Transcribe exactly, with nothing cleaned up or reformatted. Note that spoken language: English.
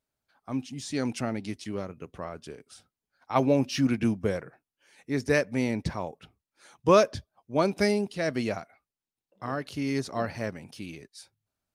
I'm, you see, I'm trying to get you out of the projects. I want you to do better. Is that being taught? But one thing, caveat, our kids are having kids.